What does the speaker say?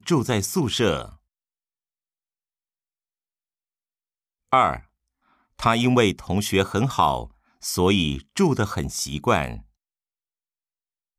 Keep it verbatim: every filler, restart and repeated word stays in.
住在宿舍。二，他因为同学很好，所以住得很习惯。